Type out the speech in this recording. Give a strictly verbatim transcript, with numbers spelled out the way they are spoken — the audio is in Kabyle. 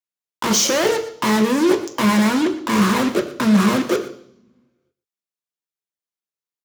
Asher, Ari, Aram, Ahad, Ahad,